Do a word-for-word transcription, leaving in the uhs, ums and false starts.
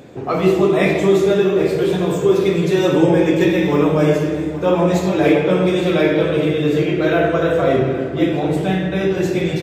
अब इसको नेक्स्ट जो इसका जो एक्सप्रेशन है उसको इसके नीचे रो में लिखेंगे कॉलम वाइज, तब हम इसको लाइक टर्म के नीचे लाइक टर्म लिखेंगे। जैसे कि पहला नंबर है फाइव, ये कांस्टेंट है तो इसके नीचे